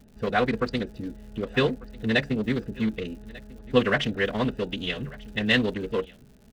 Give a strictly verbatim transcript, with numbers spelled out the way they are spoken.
So that'll be the first thing, is to do a fill, and the next thing we'll do is compute a flow direction grid on the filled D E M, and then we'll do the flow